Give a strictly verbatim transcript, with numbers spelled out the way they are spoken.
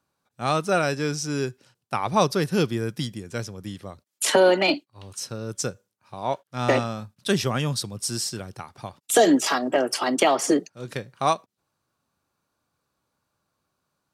然后再来就是打炮最特别的地点在什么地方？车内。哦，车震。好，那最喜欢用什么姿势来打炮？正常的传教士。 OK， 好。